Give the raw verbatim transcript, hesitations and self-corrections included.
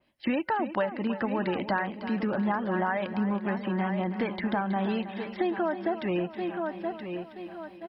ရွေးကောက်ပွဲကတိကဝတ်တွေအတိုင်းပြည်သူအများလိုလားတဲ့ဒီမိုကရေစီနိုင်ငံသစ်ထူထောင်နိုင်ရေးစိန်ခေါ်ချက်တွေ